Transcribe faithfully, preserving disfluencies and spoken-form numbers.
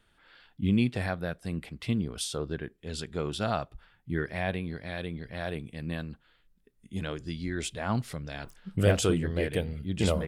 You need to have that thing continuous so that it, as it goes up, you're adding, you're adding, you're adding, and then, you know, the years down from that, eventually you're, you're making, you're just you know,